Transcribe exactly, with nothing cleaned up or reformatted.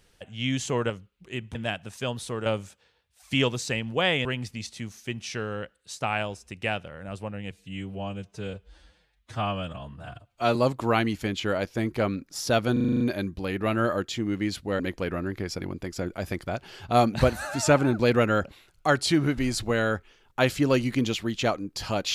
you sort of, in that the film sort of feel the same way and brings these two Fincher styles together. And I was wondering if you wanted to comment on that. I love grimy Fincher. I think um, Seven and Blade Runner are two movies where, make Blade Runner in case anyone thinks I, I think that, um, but Seven and Blade Runner are two movies where I feel like you can just reach out and touch